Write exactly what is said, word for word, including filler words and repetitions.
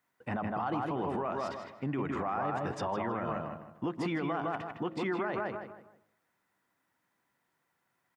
and a body full of rust into a drive that's all your own. Look to your left. Look to your right.